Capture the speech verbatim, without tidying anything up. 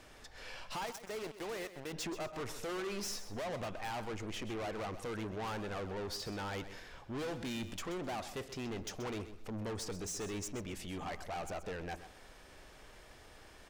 Highs today, enjoy it, mid to upper thirties, well above average. We should be right around thirty-one, and our lows tonight will be between about fifteen and twenty for most of the cities, maybe a few high clouds out there in that